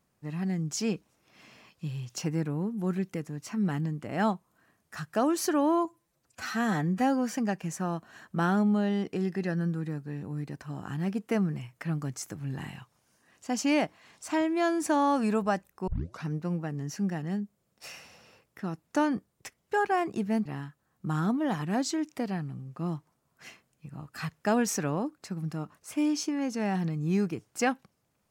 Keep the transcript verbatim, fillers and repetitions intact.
하는지 예, 제대로 모를 때도 참 많은데요. 가까울수록 다 안다고 생각해서 마음을 읽으려는 노력을 오히려 더 안 하기 때문에 그런 건지도 몰라요. 사실 살면서 위로받고 감동받는 순간은 그 어떤 특별한 이벤트라 마음을 알아줄 때라는 거, 이거 가까울수록 조금 더 세심해져야 하는 이유겠죠?